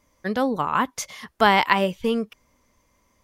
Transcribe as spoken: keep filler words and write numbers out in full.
learned a lot, but I think